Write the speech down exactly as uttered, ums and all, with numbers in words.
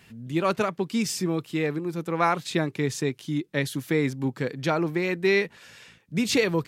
Dirò tra pochissimo chi è venuto a trovarci, anche se chi è su Facebook già lo vede. Dicevo